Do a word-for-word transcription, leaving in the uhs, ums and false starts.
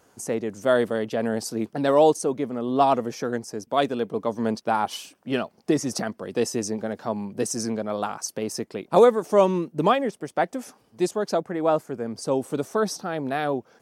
stated very, very generously. And they're also given a lot of assurances by the Liberal government that, you know, this is temporary. This isn't going to come, this isn't going to last, basically. However, from the miners' perspective, this works out pretty well for them. So for the first time now,